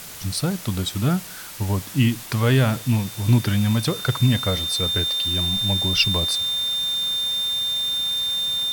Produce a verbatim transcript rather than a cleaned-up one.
сайт туда-сюда, вот, и твоя, ну, внутренняя мотивация, как мне кажется, опять-таки, я могу ошибаться,